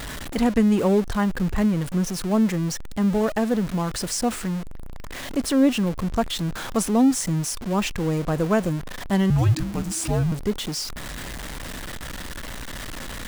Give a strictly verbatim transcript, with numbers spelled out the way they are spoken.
It had been the old-time companion of Missus Wanderings and bore evident marks of suffering. Its original complexion was long since washed away by the weather and anointed by the slime of ditches.